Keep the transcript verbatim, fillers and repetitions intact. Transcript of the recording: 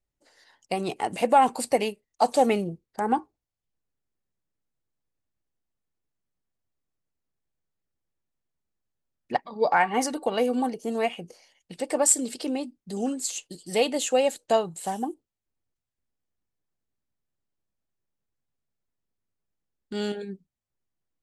يعني بحبه عن الكفته ليه اطول مني، فاهمه؟ لا هو انا عايزه اقول لك والله هما الاتنين واحد. الفكره بس ان في كميه دهون ش- زايده شويه في الطرب، فاهمه؟ امم